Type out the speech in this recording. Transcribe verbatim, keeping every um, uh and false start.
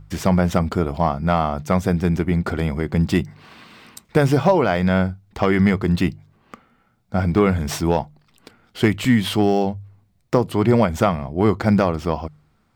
只上班上课的话，那张善政这边可能也会跟进。但是后来呢，桃园没有跟进，那很多人很失望。所以据说到昨天晚上啊，我有看到的时候，